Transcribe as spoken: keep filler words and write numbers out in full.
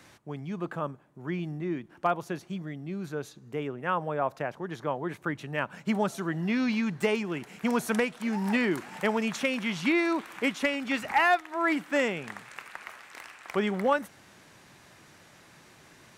when you become renewed. The Bible says he renews us daily. Now I'm way off task. We're just going. We're just preaching now. He wants to renew you daily. He wants to make you new. And when he changes you, it changes everything. But he wants